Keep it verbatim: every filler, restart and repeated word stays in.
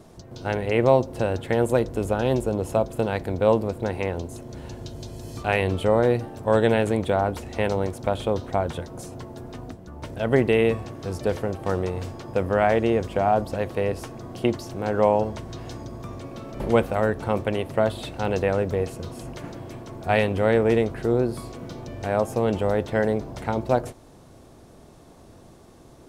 I'm able to translate designs into something I can build with my hands. I enjoy organizing jobs, handling special projects. Every day is different for me. The variety of jobs I face keeps my role with our company fresh on a daily basis. I enjoy leading crews. I also enjoy turning complex